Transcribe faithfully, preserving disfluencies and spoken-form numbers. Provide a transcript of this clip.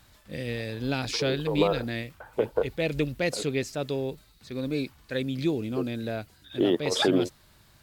eh, lascia il Milan e, e perde un pezzo che è stato secondo me tra i migliori, no? Nel, nella sì, pessima